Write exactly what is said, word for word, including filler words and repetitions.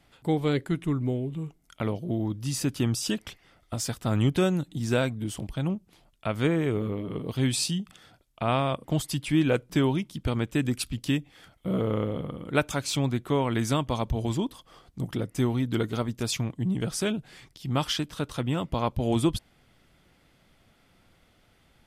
convainc tout le monde. Alors au dix-septième siècle, un certain Newton, Isaac de son prénom, avait euh, réussi à constituer la théorie qui permettait d'expliquer euh, l'attraction des corps les uns par rapport aux autres, donc la théorie de la gravitation universelle, qui marchait très très bien par rapport aux obstacles.